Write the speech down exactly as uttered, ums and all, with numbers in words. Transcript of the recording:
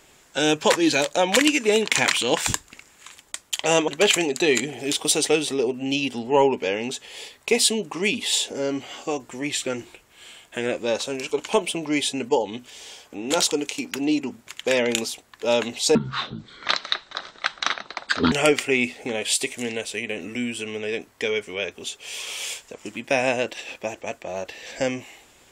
uh, pop these out. Um, when you get the end caps off, um, the best thing to do is, because there's loads of little needle roller bearings, get some grease. Um, I've got a grease gun hanging up there, so I'm just going to pump some grease in the bottom, and that's going to keep the needle bearings um, set. And hopefully, you know, stick them in there so you don't lose them and they don't go everywhere, because that would be bad, bad, bad, bad. Um,